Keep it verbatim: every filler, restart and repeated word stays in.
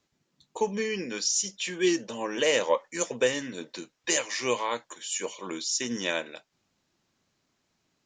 Commune située dans l'aire urbaine de Bergerac sur le Seignal.